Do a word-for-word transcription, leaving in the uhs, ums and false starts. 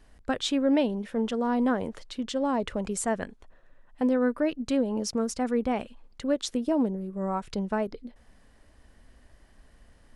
but she remained from July ninth to July twenty-seventh, and there were great doings most every day, to which the yeomanry were oft invited.